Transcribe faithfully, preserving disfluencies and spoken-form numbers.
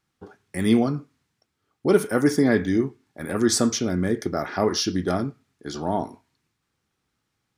anyone? What if everything I do and every assumption I make about how it should be done is wrong?